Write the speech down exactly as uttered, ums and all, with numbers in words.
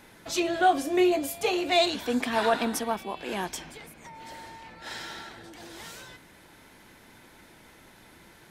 She loves me and Stevie. I think I want him to have what we had.